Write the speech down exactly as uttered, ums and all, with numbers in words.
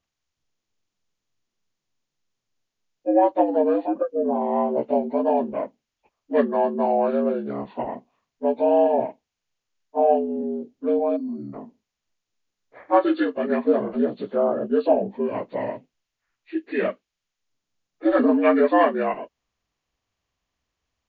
เพราะว่าตรงนั้นเขาเป็นเวลาแล้วตองก็นอนแบบเหมือนนอนน้อยอะไรอย่างเงี้ยค่ะแล้วก็ตองเรียกว่ายังไงนะถ้าจริงๆตอนเนี้ยคืออย่างแรกที่อยากจะแก้อันที่สองคืออาจจะขี้เกียจถ้าเกิดทำงานเยอะขนาดเนี้ย